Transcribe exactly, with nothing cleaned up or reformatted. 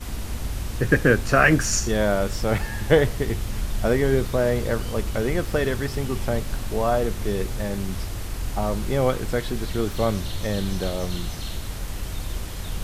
Tanks. Yeah, sorry. I think I've been playing every, like I think I've played every single tank quite a bit, and um, you know what? It's actually just really fun, and um,